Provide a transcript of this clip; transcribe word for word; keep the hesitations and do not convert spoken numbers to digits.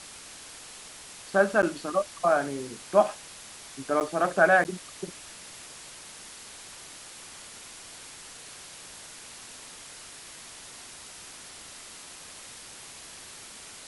مسلسل بصراحة يعني تحفة. انت لو اتفرجت عليه هيعجبك.